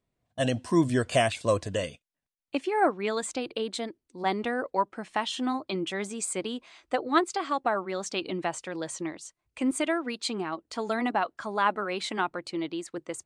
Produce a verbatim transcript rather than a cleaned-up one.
and improve your cash flow today. If you're a real estate agent, lender, or professional in Jersey City that wants to help our real estate investor listeners, consider reaching out to learn about collaboration opportunities with this